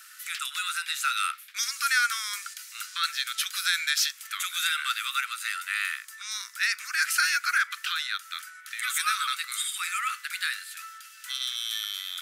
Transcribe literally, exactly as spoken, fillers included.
けると思いませんでしたが、もう本当にあのバンジーの直前で知った。直前まで分かりませんよね。もうえ森脇さんやからやっぱタイやったっていうわけではなく、候補いろいろあったみたいですよ。